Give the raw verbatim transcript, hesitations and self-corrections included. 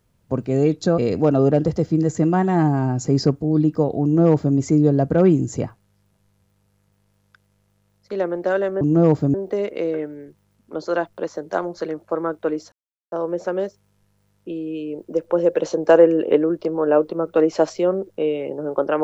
porque de hecho, eh, bueno, durante este fin de semana se hizo público un nuevo femicidio en la provincia. Sí, lamentablemente, un nuevo fem- eh, nosotras presentamos el informe actualizado mes a mes y después de presentar el, el último, la última actualización, eh, nos encontramos